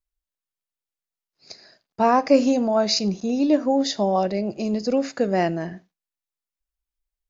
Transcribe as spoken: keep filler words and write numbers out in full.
Pake hie mei syn hiele húshâlding yn it rûfke wenne.